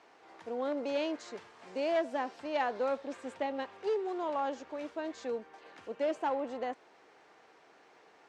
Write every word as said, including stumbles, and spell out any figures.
para um ambiente desafiador para o sistema imunológico infantil. O Ter Saúde dessa